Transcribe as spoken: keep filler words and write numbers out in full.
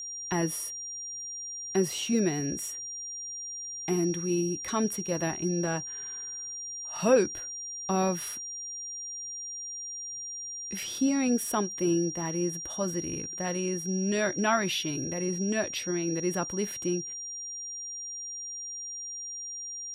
as as humans, and we come together in the hope of hearing something that is positive, that is nur- nourishing, that is nurturing, that is uplifting.